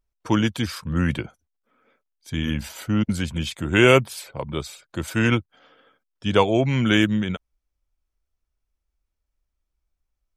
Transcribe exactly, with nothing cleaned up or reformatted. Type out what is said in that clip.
politisch müde. Sie fühlen sich nicht gehört, haben das Gefühl, die da oben leben in